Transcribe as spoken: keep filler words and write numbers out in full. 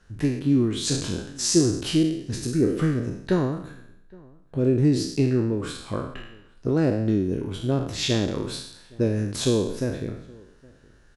think you are such a silly kid as to be afraid of the dark. But in his innermost heart, the lad knew that it was not the shadows that had so upset him.